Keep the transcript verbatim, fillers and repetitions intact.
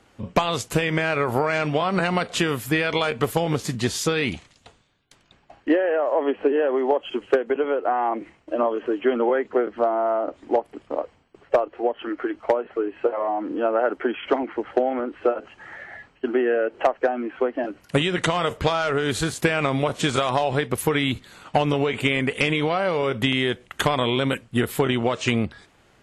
Buzz team out of round one. How much of the Adelaide performance did you see? Yeah, obviously, yeah, we watched a fair bit of it, um, and obviously during the week we've uh, locked, started to watch them pretty closely. So, um, you know, they had a pretty strong performance. So it's going to be a tough game this weekend. Are you the kind of player who sits down and watches a whole heap of footy on the weekend anyway, or do you kind of limit your footy watching